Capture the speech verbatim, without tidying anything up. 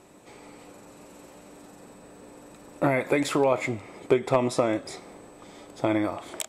Alright, thanks for watching. Big Tom Science, signing off.